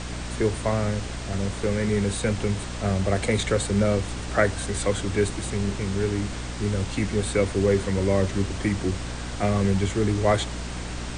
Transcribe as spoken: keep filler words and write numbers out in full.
feel fine. I don't feel any of the symptoms, um, but I can't stress enough practicing social distancing and really, you know, keeping yourself away from a large group of people, um, and just really watch